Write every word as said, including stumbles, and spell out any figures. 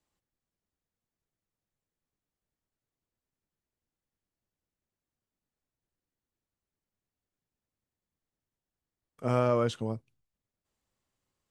Ah ouais, je comprends.